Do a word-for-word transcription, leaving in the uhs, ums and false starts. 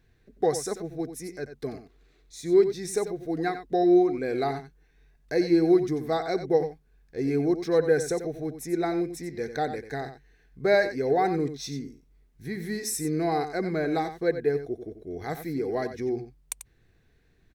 kpɔ seƒoƒoti etɔ̃ siwo dzi seƒoƒo nyakpɔwo le la, eye wodzo va egbɔ eye wotrɔ ɖe seƒoƒoti la ŋuti ɖekaɖeka be yewoano tsi vivi si nɔa eme la ƒe ɖe kokoko hafi yewoadzo.